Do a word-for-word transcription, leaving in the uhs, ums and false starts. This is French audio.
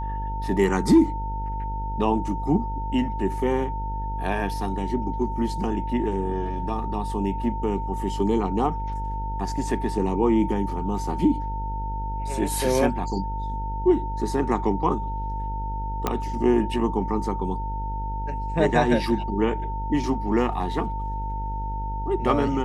c'est des radis. Donc, du coup, il préfère euh, s'engager beaucoup plus dans, euh, dans, dans son équipe professionnelle à Naples parce qu'il sait que c'est là-bas où il gagne vraiment sa vie. C'est simple à comprendre. Oui, c'est simple à comprendre. Toi, tu veux, tu veux comprendre ça comment? Les gars, ils jouent pour leur, ils jouent pour leur agent. Oui, toi-même.